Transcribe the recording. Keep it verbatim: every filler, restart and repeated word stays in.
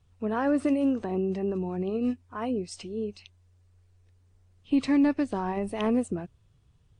When I was in England in the morning I used to eat." He turned up his eyes and his mouth.